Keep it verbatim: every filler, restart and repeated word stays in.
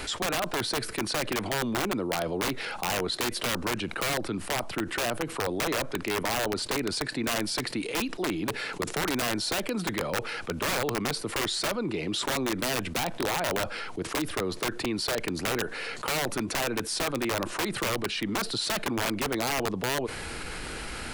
sweat out their sixth consecutive home win in the rivalry. Iowa State star Bridget Carlton fought through traffic for a layup that gave Iowa State a sixty-nine sixty-eight lead with forty-nine seconds to go. But Doyle, who missed the first seven games, swung the advantage back to Iowa with free throws thirteen seconds later. Carlton tied it at seventy on a free throw, but she missed a second one, giving Iowa the ball with